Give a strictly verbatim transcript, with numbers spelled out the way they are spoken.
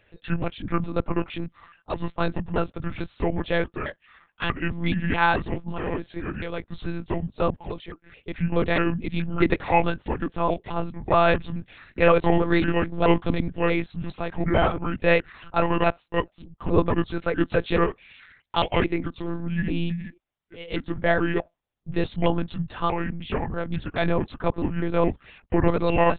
too much in terms of the production. I'll just find something else, but there's just so much out there. And it really has opened my eyes to feel like this is its own subculture. If you go down, if you read the comments, like it's all positive vibes, and you know, it's all a really like welcoming place, and just like, hope you have a great day. I don't know, that's, that's cool, but it's just like, it's such a, I think it's a really, it's a very, this moment in time genre of music. I know it's a couple of years old, but over the last